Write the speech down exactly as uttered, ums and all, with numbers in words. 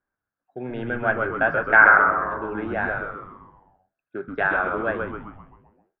พรุ่งนี้มันวันหยุดราชการดูหรือยังหยุดยาวด้วย